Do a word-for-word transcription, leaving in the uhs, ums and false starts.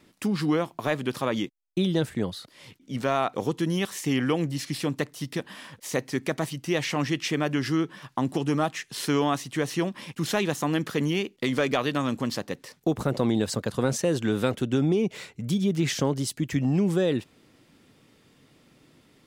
tout joueur rêve de travailler. Et il l'influence. Il va retenir ces longues discussions tactiques, cette capacité à changer de schéma de jeu en cours de match selon la situation. Tout ça, il va s'en imprégner et il va le garder dans un coin de sa tête. Au printemps mille neuf cent quatre-vingt-seize, le vingt-deux mai, Didier Deschamps dispute une nouvelle